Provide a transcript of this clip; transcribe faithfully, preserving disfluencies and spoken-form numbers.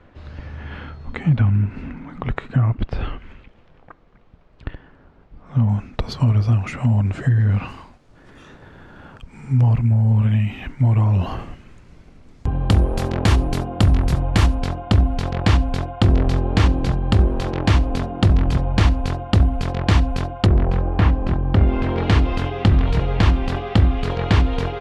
Okay, dann Glück gehabt. So, und das war es auch schon für Marmori Moral.